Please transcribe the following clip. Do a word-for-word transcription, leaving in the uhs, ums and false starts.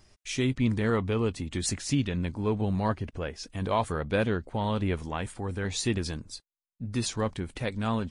shaping their ability to succeed in the global marketplace and offer a better quality of life for their citizens. Disruptive technology.